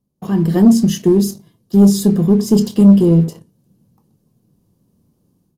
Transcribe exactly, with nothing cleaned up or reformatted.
auch an Grenzen stößt, die es zu berücksichtigen gilt.